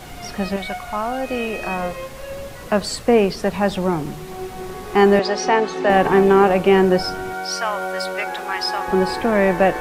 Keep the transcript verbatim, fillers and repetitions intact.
Because there's a quality of, of space that has room. And there's a sense that I'm not, again, this self, this victim myself in the story, but